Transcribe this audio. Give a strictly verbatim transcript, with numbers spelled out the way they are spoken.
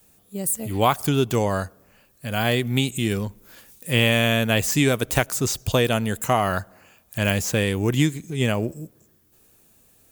Yes, sir. You walk through the door, and I meet you, and I see you have a Texas plate on your car, and I say, "What do you, you know,